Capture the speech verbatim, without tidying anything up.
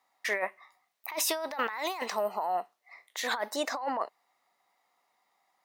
时，他羞得满脸通红，只好低头猛。